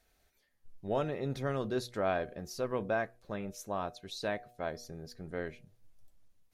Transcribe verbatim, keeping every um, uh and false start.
One internal disk drive and several backplane slots were sacrificed in this conversion.